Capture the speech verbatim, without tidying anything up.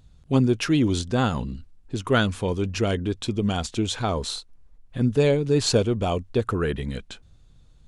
When the tree was down, his grandfather dragged it to the master's house, and there they set about decorating it.